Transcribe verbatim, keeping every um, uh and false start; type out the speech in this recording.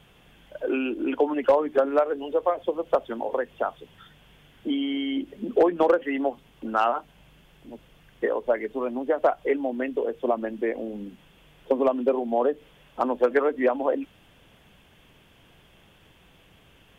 el, el comunicado oficial de la renuncia para su aceptación o rechazo. Y hoy no recibimos nada, o sea que su renuncia hasta el momento es solamente un, son solamente rumores, a no ser que recibamos el